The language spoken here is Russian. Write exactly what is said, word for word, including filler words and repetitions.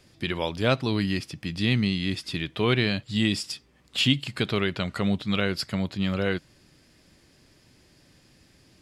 Перевал Дятлова, есть эпидемия, есть территория, есть чики, которые там кому-то нравятся, кому-то не нравятся.